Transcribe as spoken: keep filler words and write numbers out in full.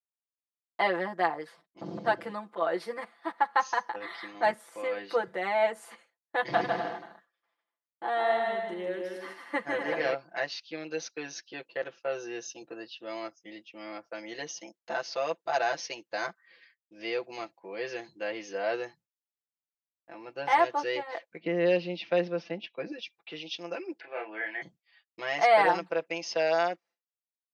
É verdade. Só que não pode, né. Só que não Mas se pode. pudesse. Ai, meu Deus. Ah, legal. Acho que uma das coisas que eu quero fazer, assim, quando eu tiver uma filha, tiver uma família, é sentar, só parar, sentar, ver alguma coisa, dar risada. É uma das É, metas porque aí. Porque a gente faz bastante coisa, tipo, que a gente não dá muito valor, né. Mas parando é. pra pensar,